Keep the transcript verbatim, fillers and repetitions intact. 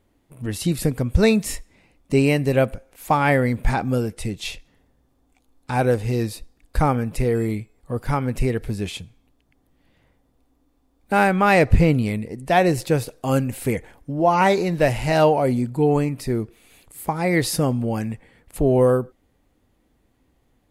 received some complaints. They ended up firing Pat Miletich out of his commentary or commentator position. Now, in my opinion, that is just unfair. Why in the hell are you going to fire someone for